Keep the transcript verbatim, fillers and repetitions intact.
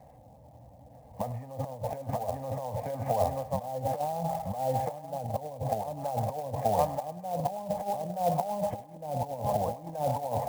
Magino sound self-worth. Magino sound self-worth. My son, my son, I'm not going for it. I'm not going for it. I'm not going for it. I'm not going for it. We're not going for it. We're not going for it.